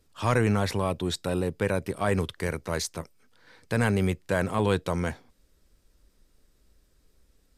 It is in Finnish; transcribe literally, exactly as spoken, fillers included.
Harvinaislaatuista, ellei peräti ainutkertaista. Tänään nimittäin aloitamme